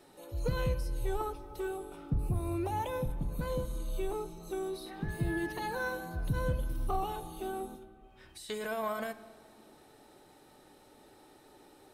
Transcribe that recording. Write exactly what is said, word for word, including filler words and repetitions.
Lines you do won't matter when you lose everything I've done for you. She don't wanna